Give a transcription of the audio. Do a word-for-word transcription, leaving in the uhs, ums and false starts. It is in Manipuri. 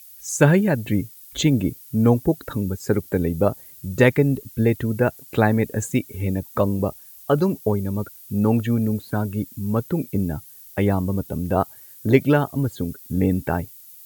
ꯁꯍ꯭ꯌꯥꯗ꯭ꯔꯤ ꯆꯤꯡꯒꯤ ꯅꯣꯡꯄꯣꯛ ꯊꯪꯕ ꯁꯔꯨꯛꯇ ꯂꯩꯕ ꯗꯦꯛꯀꯥꯟ ꯄ꯭ꯂꯦꯇꯨꯗ ꯀ꯭ꯂꯥꯏꯃꯦꯠ ꯑꯁꯤ ꯍꯦꯟꯅ ꯀꯪꯕ, ꯑꯗꯨꯝ ꯑꯣꯏꯅꯃꯛ ꯅꯣꯡꯖꯨ ꯅꯨꯡꯁꯥꯒꯤ ꯃꯇꯨꯡ ꯏꯟꯅ ꯑꯌꯥꯝꯕ ꯃꯇꯝꯗ ꯂꯤꯛꯂꯥ ꯑꯃꯁꯨꯡ ꯂꯦꯟ ꯇꯥꯏ꯫